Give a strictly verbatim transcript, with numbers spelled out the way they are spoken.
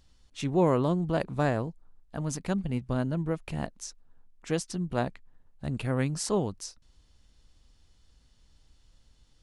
She wore a long black veil and was accompanied by a number of cats, dressed in black and carrying swords.